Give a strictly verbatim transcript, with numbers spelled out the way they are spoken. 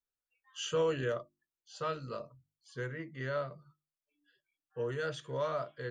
Soia, salda, zerrikia, oilaskoa eta